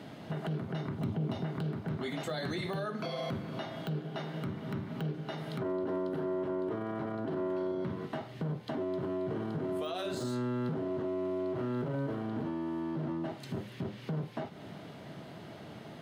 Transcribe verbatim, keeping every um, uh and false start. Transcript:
We can try reverb. Fuzz.